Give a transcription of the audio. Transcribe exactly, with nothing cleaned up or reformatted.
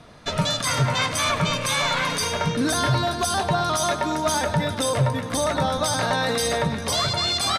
लाल बाबा अगुआ के धोती खोलवाए।